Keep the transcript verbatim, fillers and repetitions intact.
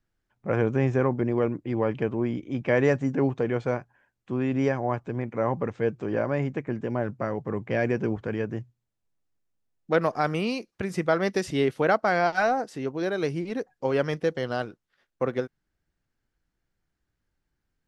Para serte sincero, opino igual, igual que tú. ¿Y, y qué área a ti te gustaría? O sea, tú dirías, oh, este es mi trabajo perfecto. Ya me dijiste que el tema del pago, pero ¿qué área te gustaría a ti? Bueno, a mí principalmente si fuera pagada, si yo pudiera elegir, obviamente penal, porque